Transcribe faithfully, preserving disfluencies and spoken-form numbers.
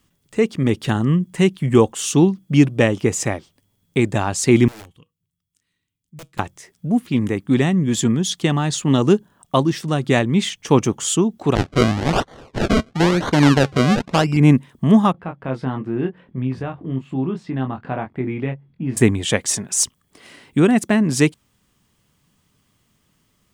Tek mekan, tek yoksul bir belgesel. Eda Selimoğlu. Dikkat! Bu filmde gülen yüzümüz Kemal Sunal'ı alışılagelmiş çocuksu, kuraklanıyor ve sonunda Pamuk Kalbi'nin muhakkak kazandığı mizah unsuru sinema karakteriyle izlemeyeceksiniz. Yönetmen Zeki